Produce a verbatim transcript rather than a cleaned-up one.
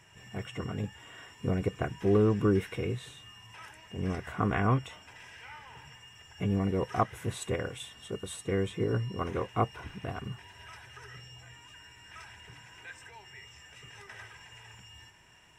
extra money. You want to get that blue briefcase. Then you want to come out, and you want to go up the stairs. So the stairs here, you want to go up them.